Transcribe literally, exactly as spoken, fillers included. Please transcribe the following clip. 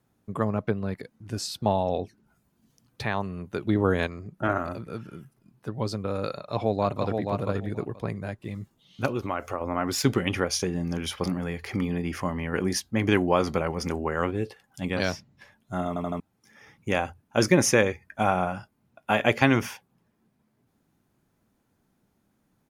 grown up in like this small town that we were in. Uh, uh, there wasn't a, a whole lot of other people that I knew that were playing that game. That was my problem. I was super interested, and there just wasn't really a community for me, or at least maybe there was, but I wasn't aware of it, I guess. Yeah. Um, yeah. I was going to say, uh, I, I kind of,